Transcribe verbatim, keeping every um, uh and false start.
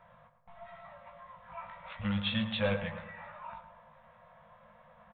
Включи Чапик.